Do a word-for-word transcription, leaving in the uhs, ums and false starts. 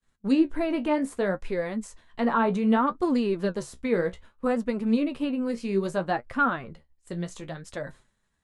We prayed against their appearance, and I do not believe that the spirit who has been communicating with you was of that kind," said Mister Dempster.